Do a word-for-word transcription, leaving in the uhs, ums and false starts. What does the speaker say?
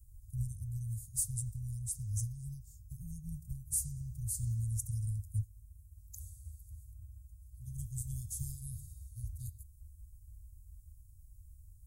Komory odborových svazů pana Jaroslava Zavadila. O úvodní slovo prosím ministra Drábka. Dobrý pozdní večer. Tak